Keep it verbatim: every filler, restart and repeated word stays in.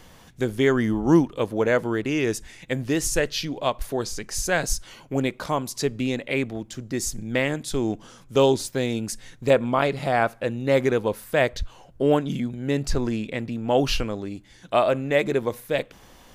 the very root of whatever it is. And this sets you up for success when it comes to being able to dismantle those things that might have a negative effect on you mentally and emotionally, uh, a negative effect